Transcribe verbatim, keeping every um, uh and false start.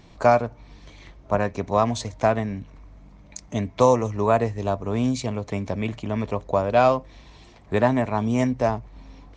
buscar para que podamos estar en, en todos los lugares de la provincia, en los treinta mil kilómetros cuadrados. Gran herramienta